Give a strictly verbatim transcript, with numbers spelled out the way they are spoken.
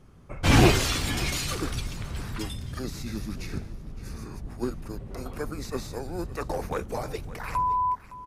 Preciso de ti. Foi pro tempo, a minha saúde, qual foi boa, vem cá.